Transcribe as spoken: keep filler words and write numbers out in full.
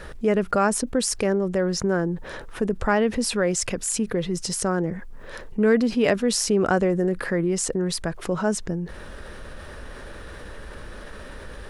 Yet of gossip or scandal there was none, for the pride of his race kept secret his dishonor. Nor did he ever seem other than a courteous and respectful husband.